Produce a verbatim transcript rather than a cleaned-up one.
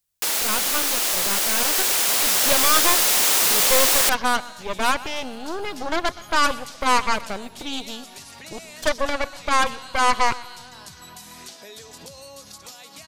प्राधान्यप्रदातारः विद्यमाः विशेषतः यदा ते न्यूनगुणवत्तायुक्ताः तन्त्रीः उच्चगुणवत्तायुक्ताः